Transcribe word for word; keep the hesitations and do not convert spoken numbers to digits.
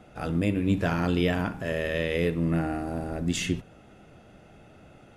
almeno in Italia, eh, era una disciplina